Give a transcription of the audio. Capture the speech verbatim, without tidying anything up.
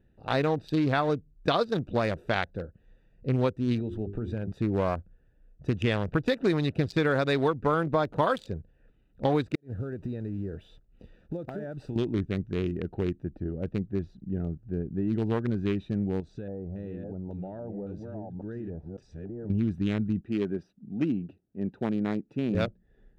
I don't see how it doesn't play a factor in what the Eagles will present to uh, to Jalen, particularly when you consider how they were burned by Carson, always getting hurt at the end of years. Look, I absolutely think they equate the two. I think this, you know, the, the Eagles organization will say, hey, yeah, when Lamar was his greatest, and he was the M V P of this league in twenty nineteen, yep.